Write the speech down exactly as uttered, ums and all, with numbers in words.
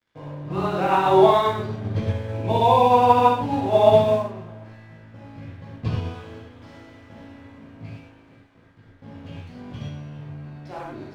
but I want more war. Darkness.